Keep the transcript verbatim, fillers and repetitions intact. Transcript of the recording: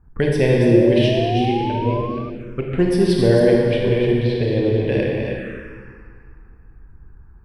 Prince Andrew wished he had won, but Princess Mary persuaded him to stay another day.